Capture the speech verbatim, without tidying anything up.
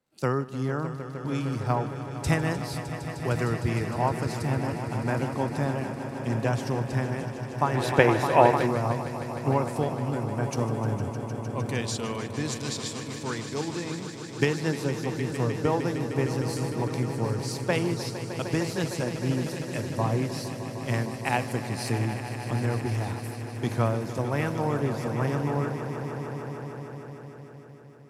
Third year, we help tenants, whether it be an office tenant, a medical tenant, industrial tenant, find space all throughout North Fulton and Metro Atlanta. Okay, so a business is looking for a building. Business is looking for a building. A business is looking for a space. A business that needs advice and advocacy on their behalf. Because the landlord is the landlord.